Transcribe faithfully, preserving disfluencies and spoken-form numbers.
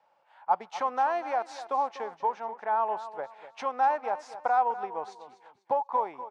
Aby čo najviac z toho, čo je v Božom kráľovstve, čo najviac spravodlivosti, pokoji,